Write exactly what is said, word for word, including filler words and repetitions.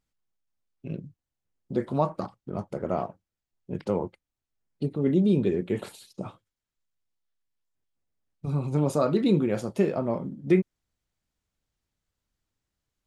うん。で、困ったってなったから、えっと、結局リビングで受けることにした。うんでもさ、リビングにはさ、手、あの、電